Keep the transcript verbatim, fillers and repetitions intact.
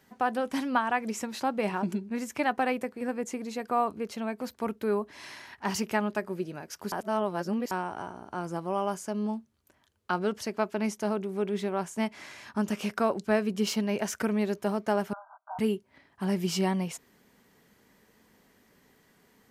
Padl ten mára, když jsem šla běhat. Mě vždycky napadají takovéhle věci, když jako většinou jako sportuju. A říkám, no tak uvidíme, jak zkusím. A, a, a zavolala jsem mu. A byl překvapený z toho důvodu, že vlastně on tak jako úplně vyděšený a skoro mě do toho telefonu. Ale víš, že já nejsem.